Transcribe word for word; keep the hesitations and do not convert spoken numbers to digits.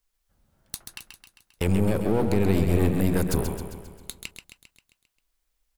ĩmwe wongerere igĩrĩ na ithatũ